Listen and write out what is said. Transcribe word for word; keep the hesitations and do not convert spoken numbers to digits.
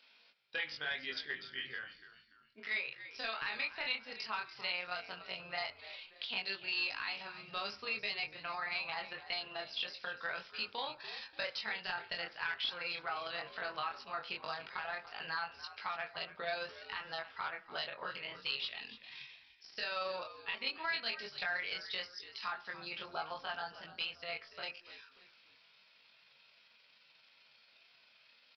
Thanks, Maggie. It's great to be here. Great. So I'm excited to talk today about something that, candidly, I have mostly been ignoring as a thing that's just for growth people, but turns out that it's actually relevant for lots more people in product, and that's product-led growth and the product-led organization. So I think where I'd like to start is just, Todd, from you to level set on some basics, like